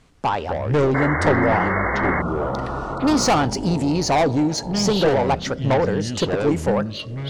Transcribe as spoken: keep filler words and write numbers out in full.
by a million to one. Nissan's E Vs all use single electric motors, typically for